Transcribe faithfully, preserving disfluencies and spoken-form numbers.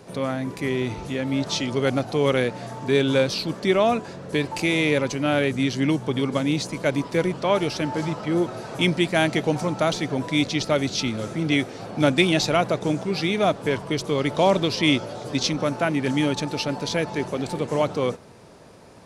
Anche gli amici, il governatore del Sud Tirol, perché ragionare di sviluppo, di urbanistica, di territorio sempre di più implica anche confrontarsi con chi ci sta vicino. Quindi una degna serata conclusiva per questo ricordo sì, di cinquanta anni del millenovecentosessantasette, quando è stato approvato